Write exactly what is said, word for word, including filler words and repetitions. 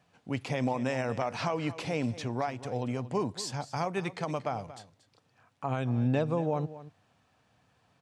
we came on air about how you came to write all your books. How, how did it come about? I never want